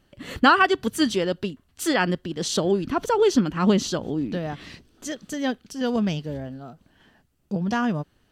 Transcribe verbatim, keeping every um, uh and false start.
然后他就不自觉的比自然的比的手语，他不知道为什么他会手语。对啊，这这就这就问每一个人了，我们大家有没有